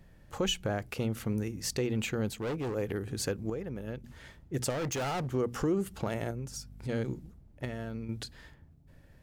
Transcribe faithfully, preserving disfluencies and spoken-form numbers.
pushback came from the state insurance regulator who said, wait a minute, it's our job to approve plans, you know, and